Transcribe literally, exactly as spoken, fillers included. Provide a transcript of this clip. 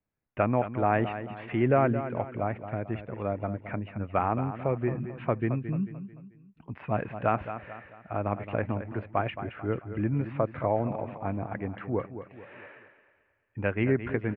Dann noch gleich, Fehler liegt auch gleichzeitig, oder damit kann ich eine Warnung verbinden. Und zwar ist das, äh, da habe ich gleich noch ein gutes Beispiel für, blindes Vertrauen auf eine Agentur. In der Regel präsentiert